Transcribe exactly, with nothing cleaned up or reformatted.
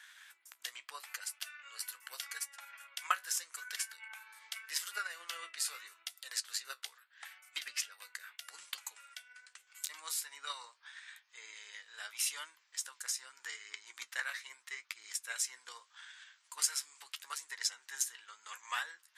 de mi podcast, nuestro podcast, Martes en Contexto. Disfruta de un nuevo episodio en exclusiva por vivexlahuaca punto com. Hemos tenido eh, la visión, esta ocasión, de invitar a gente que está haciendo cosas un poquito más interesantes de lo normal